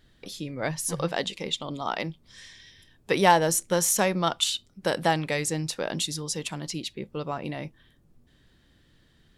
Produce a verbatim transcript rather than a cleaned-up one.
humorous sort mm-hmm. of education online. But yeah, there's there's so much that then goes into it, and she's also trying to teach people about, you know,